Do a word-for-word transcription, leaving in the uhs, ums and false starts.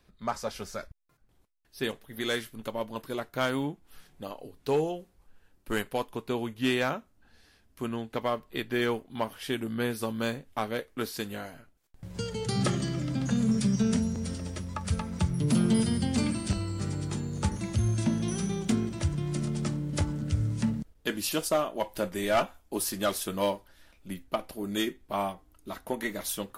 Massachusetts. C'est un privilège pour nous capable rentrer la caillou dans auto, peu importe côté où il y a, pour nous capable aider à marcher de main en main avec le Seigneur. Et bien sûr ça, Waptadea, au signal sonore, les patronnés par la congrégation